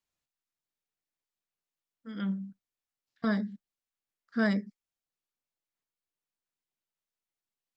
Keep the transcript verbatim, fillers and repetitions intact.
うんうん。はい。はい。